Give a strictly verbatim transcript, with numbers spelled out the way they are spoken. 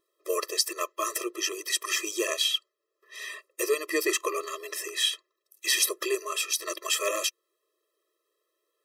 πόρτες στην απάνθρωπη ζωή της προσφυγιάς. Εδώ είναι πιο δύσκολο να αμυνθείς. Είσαι στο κλίμα σου, στην ατμοσφαιρά σου.